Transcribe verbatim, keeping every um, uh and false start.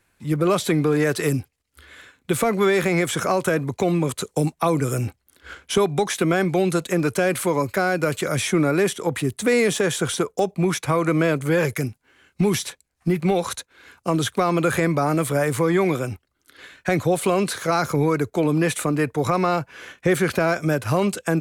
je belastingbiljet in. De vakbeweging heeft zich altijd bekommerd om ouderen. Zo bokste mijn bond het in de tijd voor elkaar dat je als journalist op je tweeënzestigste op moest houden met werken. Moest, niet mocht, anders kwamen er geen banen vrij voor jongeren. Henk Hofland, graag gehoorde columnist van dit programma, heeft zich daar met hand en